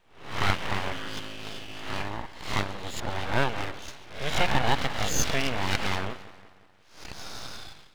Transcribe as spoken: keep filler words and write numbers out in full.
what's going on. Let me take a look at the screen right now.